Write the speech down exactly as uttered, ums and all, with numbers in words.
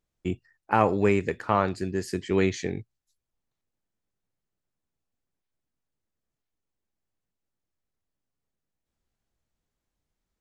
outweigh the cons in this situation.